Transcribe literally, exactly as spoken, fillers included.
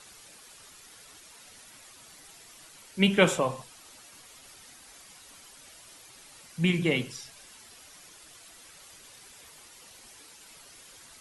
Microsoft, Bill Gates.